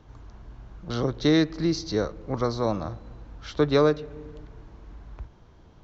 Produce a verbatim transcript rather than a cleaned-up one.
желтеют листья у розана что делать